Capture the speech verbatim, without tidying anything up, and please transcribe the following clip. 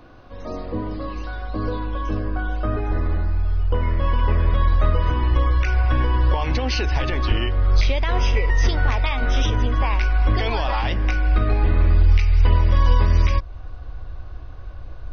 广州市财政局学党史庆华蛋知识竞赛，跟我来。